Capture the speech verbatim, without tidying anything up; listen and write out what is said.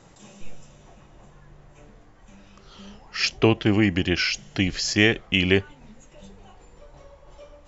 что ты выберешь ты все или